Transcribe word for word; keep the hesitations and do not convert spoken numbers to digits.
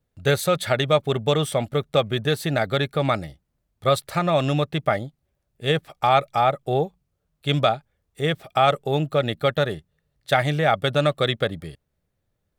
ଦେଶ ଛାଡ଼ିବା ପୂର୍ବରୁ ସମ୍ପୃକ୍ତ ବିଦେଶୀ ନାଗରିକମାନେ ପ୍ରସ୍ଥାନ ଅନୁମତି ପାଇଁ ଏଫ୍ ଆର୍ ଆର୍ ଓ କିମ୍ବା ଏଫ୍ ଆର୍ ଓ'ଙ୍କ ନିକଟରେ ଚାହିଁଲେ ଆବେଦନ କରିପାରିବେ ।